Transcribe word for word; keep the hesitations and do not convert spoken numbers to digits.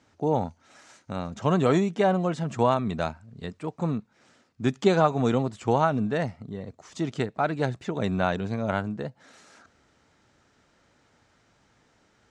어, 저는 여유 있게 하는 걸 참 좋아합니다. 예, 조금 늦게 가고 뭐 이런 것도 좋아하는데 예, 굳이 이렇게 빠르게 할 필요가 있나 이런 생각을 하는데